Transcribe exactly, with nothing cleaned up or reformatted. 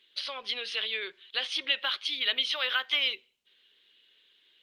Sans digne sérieux, la cible est partie, la mission est ratée.